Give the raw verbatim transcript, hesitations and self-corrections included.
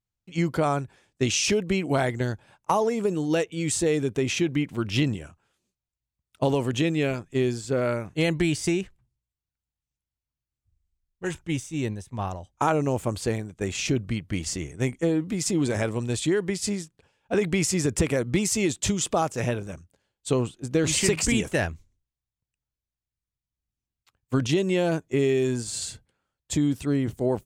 UConn. They should beat Wagner. I'll even let you say that they should beat Virginia. Although Virginia is... Uh, and B C? Where's B C in this model? I don't know if I'm saying that they should beat B C. I think uh, B C was ahead of them this year. B C's, I think B C's a tick. B C is two spots ahead of them. So they're you should sixtieth. Beat them. Virginia is two, three, four,